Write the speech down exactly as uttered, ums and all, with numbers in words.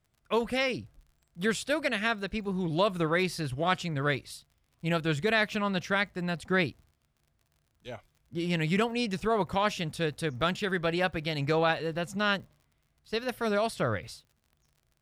okay. You're still going to have the people who love the races watching the race. You know, if there's good action on the track, then that's great. Yeah. You, you know, you don't need to throw a caution to, to bunch everybody up again and go out. That's not... Save that for the All-Star race.